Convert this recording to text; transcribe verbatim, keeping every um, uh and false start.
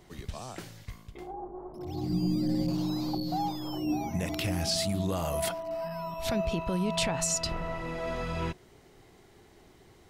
Where you buy. Netcasts you love. From people you trust.